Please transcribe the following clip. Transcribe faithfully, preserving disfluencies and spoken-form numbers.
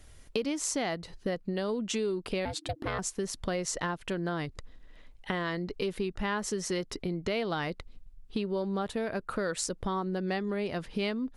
It is said that no Jew cares to pass this place after night, and if he passes it in daylight, he will mutter a curse upon the memory of him